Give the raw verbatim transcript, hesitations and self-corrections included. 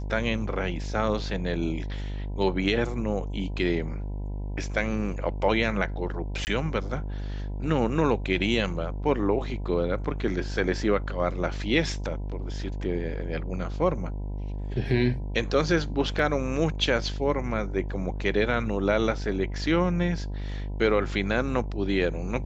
tan enraizados en el gobierno y que están apoyan la corrupción, ¿verdad? No, no lo querían, ¿verdad? Por lógico, ¿verdad? Porque les, se les iba a acabar la fiesta, por decirte de, de alguna forma. Uh-huh. Entonces buscaron muchas formas de como querer anular las elecciones, pero al final no pudieron, no